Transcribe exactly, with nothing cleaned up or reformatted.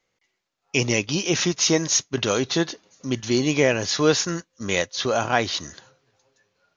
Energieeffizienz bedeutet, mit weniger Ressourcen mehr zu erreichen.